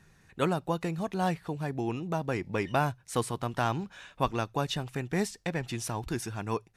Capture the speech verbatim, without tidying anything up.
Đó là qua kênh hotline không hai bốn ba bảy bảy ba sáu sáu tám tám hoặc là qua trang fanpage ép em chín sáu Thời sự Hà Nội.